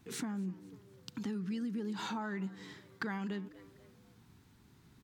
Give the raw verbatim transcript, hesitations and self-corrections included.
from the really, really hard ground of